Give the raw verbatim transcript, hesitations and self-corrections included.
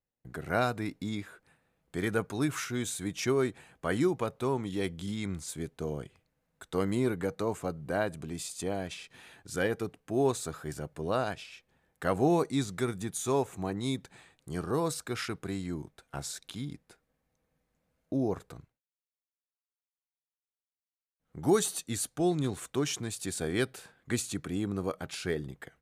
Грады их, перед оплывшую свечой, пою потом я гимн святой. Кто мир готов отдать блестящ за этот посох и за плащ, кого из гордецов манит не роскоши приют, а скит. Уортон. Гость исполнил в точности совет гостеприимного отшельника.